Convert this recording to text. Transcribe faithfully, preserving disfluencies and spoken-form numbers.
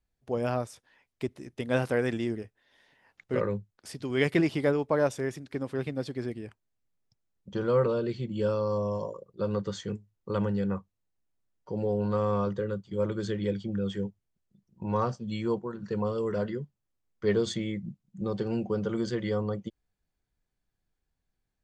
puedas, que te- tengas la tarde libre. Pero Claro. si tuvieras que elegir algo para hacer sin que no fuera el gimnasio, ¿qué sería? Yo la verdad elegiría la natación a la mañana como una alternativa a lo que sería el gimnasio. Más digo por el tema de horario, pero si no tengo en cuenta lo que sería una actividad